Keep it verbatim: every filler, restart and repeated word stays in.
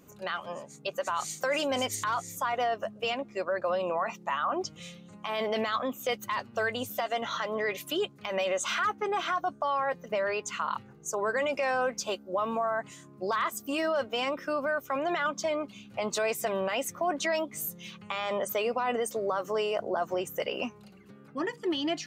Mountains. It's about thirty minutes outside of Vancouver going northbound. And the mountain sits at thirty-seven hundred feet, and they just happen to have a bar at the very top. So we're gonna go take one more last view of Vancouver from the mountain, enjoy some nice cold drinks, and say goodbye to this lovely, lovely city. One of the main attractions